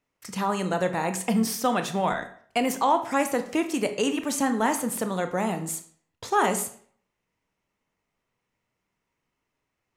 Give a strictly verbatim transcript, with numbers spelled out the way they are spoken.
Italian leather bags, and so much more. And it's all priced at fifty to eighty percent less than similar brands. Plus,